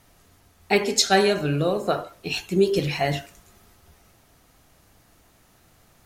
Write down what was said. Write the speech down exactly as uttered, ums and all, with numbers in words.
Ad k-iččeɣ ay abelluḍ, iḥettem-ik lḥal.